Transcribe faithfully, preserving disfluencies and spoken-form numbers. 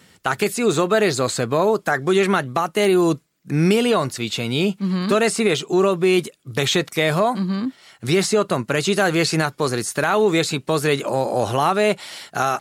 tak keď si ju zoberieš so sebou, tak budeš mať batériu milión cvičení, mm-hmm. ktoré si vieš urobiť bez všetkého. Mm-hmm. Vieš si o tom prečítať, vieš si nadpozrieť stravu, vieš si pozrieť o, o hlave a